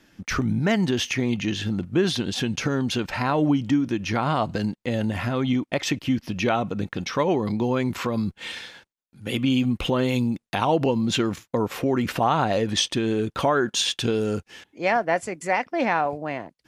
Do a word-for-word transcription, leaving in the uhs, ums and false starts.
tremendous changes in the business in terms of how we do the job and, and how you execute the job in the control room, going from maybe even playing albums or or forty-fives to carts to... Yeah, that's exactly how it went.